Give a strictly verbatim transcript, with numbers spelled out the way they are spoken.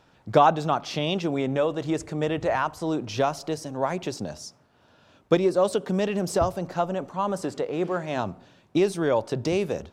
God does not change, and we know that he is committed to absolute justice and righteousness. But he has also committed himself in covenant promises to Abraham, Israel, to David.